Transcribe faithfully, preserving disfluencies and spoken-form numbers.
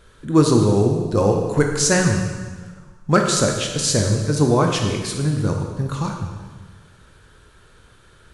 It was a low, dull, quick sound, much such a sound as a watch makes when enveloped in cotton.